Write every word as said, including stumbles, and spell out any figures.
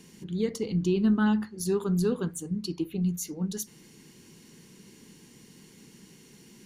formulierte in Dänemark Søren Sørensen die Definition des